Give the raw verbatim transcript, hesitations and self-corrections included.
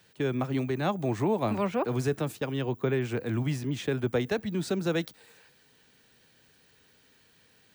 Marion Bénard, bonjour. Bonjour. Vous êtes infirmière au collège Louise Michel de Païta, puis nous sommes avec